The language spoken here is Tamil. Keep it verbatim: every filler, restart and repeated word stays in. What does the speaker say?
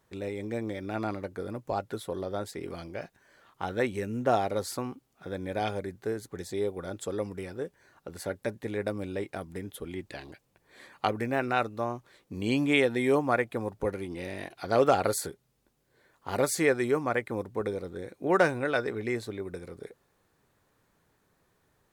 இல்லை எங்கெங்கே என்னென்ன நடக்குதுன்னு பார்த்து சொல்ல தான் செய்வாங்க. அதை எந்த அரசும் அதை நிராகரித்து இப்படி செய்யக்கூடாதுன்னு சொல்ல முடியாது. அது சட்டத்திலிடம் இல்லை அப்படின்னு சொல்லிட்டாங்க. அப்படின்னா என்ன அர்த்தம்? நீங்கள் எதையோ மறைக்க முற்படுறீங்க, அதாவது அரசு அரசு எதையோ மறைக்க முற்படுகிறது, ஊடகங்கள் அதை வெளியே சொல்லிவிடுகிறது.